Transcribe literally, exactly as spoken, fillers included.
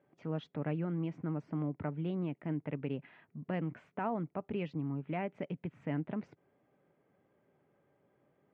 что район местного самоуправления Кентербери-Бэнкстаун по-прежнему является эпицентром